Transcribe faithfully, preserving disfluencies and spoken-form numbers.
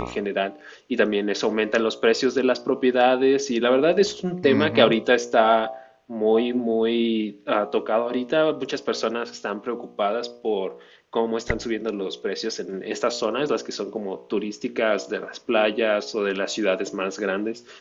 en general, y también eso aumenta los precios de las propiedades, y la verdad es un tema uh-huh. que ahorita está muy, muy uh, tocado ahorita. Muchas personas están preocupadas por cómo están subiendo los precios en estas zonas, las que son como turísticas de las playas o de las ciudades más grandes.